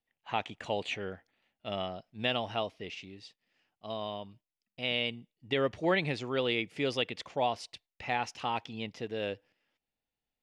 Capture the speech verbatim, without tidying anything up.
hockey culture, uh, mental health issues. Um, and their reporting has really, feels like it's crossed past hockey into the